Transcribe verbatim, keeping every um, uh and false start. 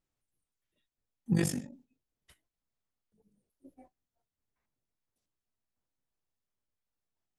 Nesse-